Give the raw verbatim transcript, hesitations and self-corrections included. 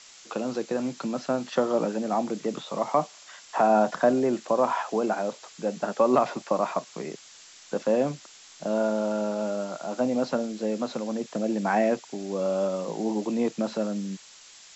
كلام زي كده ممكن مثلا تشغل اغاني لعمرو دياب الصراحه، هتخلي الفرح ولع يا اسطى بجد، هتولع في الفرح حرفيا. انت فاهم؟ آه، اغاني مثلا زي مثلا اغنيه تملي معاك و- واغنيه مثلا